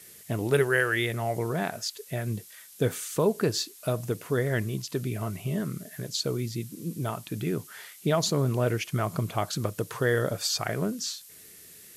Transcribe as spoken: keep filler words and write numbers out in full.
and literary and all the rest. And the focus of the prayer needs to be on him, and it's so easy not to do. He also, in Letters to Malcolm, talks about the prayer of silence.